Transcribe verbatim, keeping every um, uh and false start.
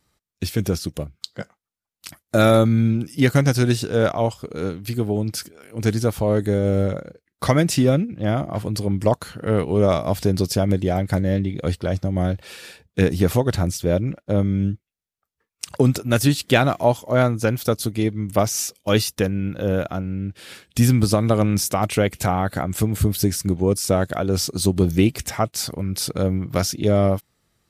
Ich finde das super. Ja. Ähm, ihr könnt natürlich äh, auch, äh, wie gewohnt, unter dieser Folge kommentieren, ja, auf unserem Blog äh, oder auf den sozialmedialen Kanälen, die euch gleich nochmal äh, hier vorgetanzt werden. Ähm, Und natürlich gerne auch euren Senf dazu geben, was euch denn äh, an diesem besonderen Star Trek-Tag am fünfundfünfzigsten Geburtstag alles so bewegt hat und ähm, was ihr